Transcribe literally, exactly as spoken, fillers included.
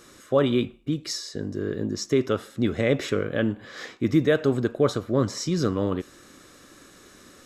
forty-eight peaks in the in the state of New Hampshire, and you did that over the course of one season only.